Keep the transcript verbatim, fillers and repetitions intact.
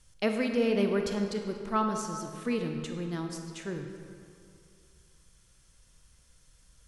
Every day they were tempted with promises of freedom to renounce the truth.